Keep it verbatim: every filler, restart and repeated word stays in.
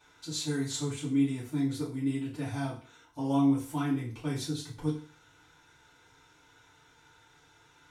necessary social media things that we needed to have, along with finding places to put